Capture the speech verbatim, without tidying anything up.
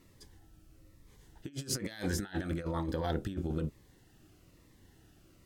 he's just a guy that's not going to get along with a lot of people, but